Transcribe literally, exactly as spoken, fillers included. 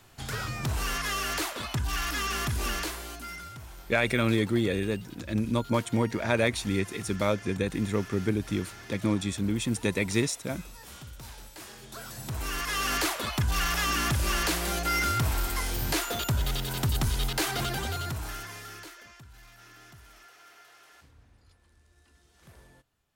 Yeah, I can only agree, uh, that, and not much more to add. Actually, it, it's about the, that interoperability of technology solutions that exist. Uh,